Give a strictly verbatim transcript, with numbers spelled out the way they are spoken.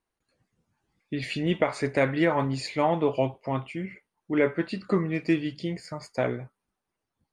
Il finit par s'établir en Islande aux rocs pointus, où la petite communauté viking s'installe.